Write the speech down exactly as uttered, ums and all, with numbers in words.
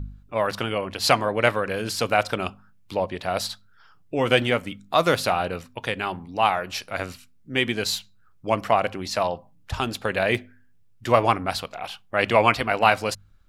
or it's going to go into summer, whatever it is. So that's going to blow up your test. Or then you have the other side of, okay, now I'm large. I have maybe this one product and we sell tons per day. Do I want to mess with that, right? Do I want to take my live list